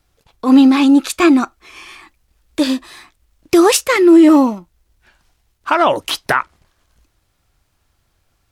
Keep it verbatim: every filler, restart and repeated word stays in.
お見舞いに来たの。で、どうしたのよ。腹を切った。